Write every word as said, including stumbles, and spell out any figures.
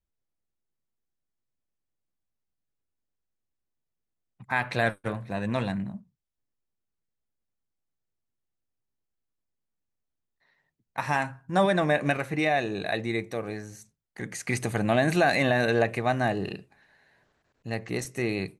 Ah, claro, la de Nolan, ¿no? Ajá. No, bueno, me, me refería al, al director, es, creo que es Christopher Nolan, es la, en la, la que van al, la que este